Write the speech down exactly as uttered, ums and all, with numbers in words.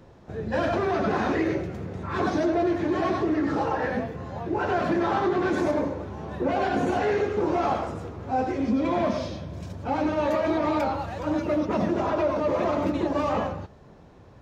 لا قوة تحريك عرش الملك الأردني الخائن ولا فرعون مصر ولا سائر الطغاة. هذه الجيوش أنا وأنا أن تنتفض على قرارات الطغاة.